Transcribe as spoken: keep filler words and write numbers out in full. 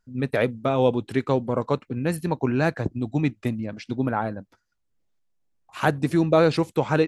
متعب بقى وابو تريكه وبركات، الناس دي ما كلها كانت نجوم الدنيا مش نجوم العالم. حد فيهم بقى شفته حالة